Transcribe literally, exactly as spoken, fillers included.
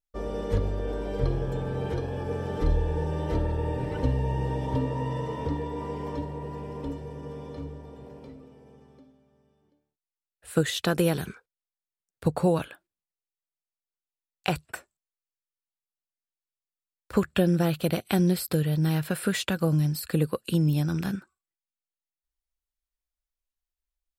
Första delen. På kol. ett. Porten verkade ännu större när jag för första gången skulle gå in genom den.